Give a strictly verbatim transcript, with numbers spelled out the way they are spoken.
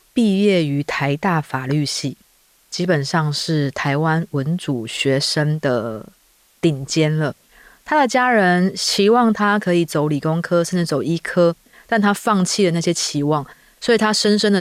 毕业于台大法律系，基本上是台湾文组学生的顶尖了。他的家人期望他可以走理工科甚至走医科，但他放弃了那些期望，所以他深深的